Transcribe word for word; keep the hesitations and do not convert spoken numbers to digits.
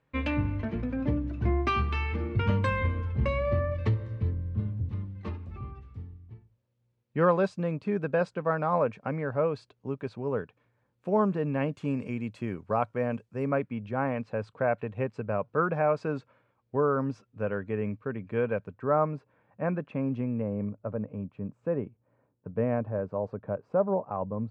You're listening to The Best of Our Knowledge. I'm your host, Lucas Willard. Formed in nineteen eighty-two, rock band They Might Be Giants has crafted hits about birdhouses, worms that are getting pretty good at the drums, and the changing name of an ancient city. The band has also cut several albums